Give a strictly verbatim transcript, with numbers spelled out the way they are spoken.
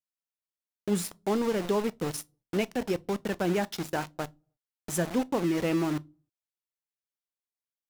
Uz onu redovitost nekad je potreban jači zahvat za duhovni remont.